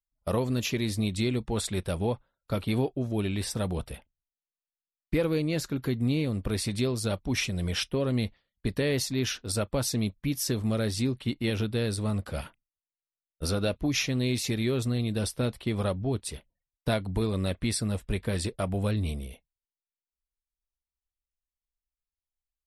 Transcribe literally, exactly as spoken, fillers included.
ровно через неделю после того, как его уволили с работы. Первые несколько дней он просидел за опущенными шторами, питаясь лишь запасами пиццы в морозилке и ожидая звонка. За допущенные серьезные недостатки в работе, так было написано в приказе об увольнении.